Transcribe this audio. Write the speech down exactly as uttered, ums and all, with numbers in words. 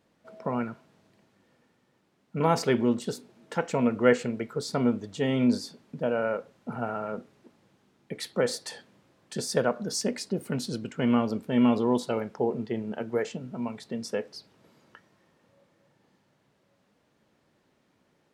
Caprina. And lastly, we'll just touch on aggression, because some of the genes that are uh, expressed to set up the sex differences between males and females are also important in aggression amongst insects.